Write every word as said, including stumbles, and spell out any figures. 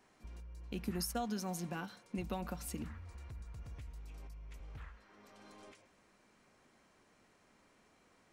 et que le sort de Zanzibar n'est pas encore scellé.